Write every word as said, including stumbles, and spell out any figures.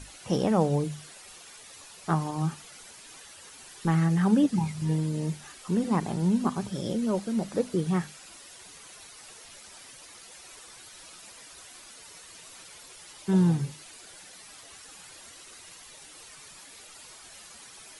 Thẻ rồi. Ờ. Mà không biết là không biết là bạn muốn bỏ thẻ vô cái mục đích gì ha? Ừm.